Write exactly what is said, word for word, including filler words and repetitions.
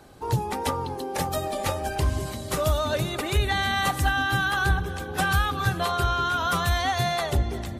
कोई भी ऐसा काम ना आए